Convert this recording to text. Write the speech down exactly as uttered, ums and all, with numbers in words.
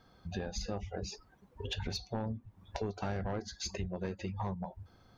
Their surface, which respond to thyroid-stimulating hormone.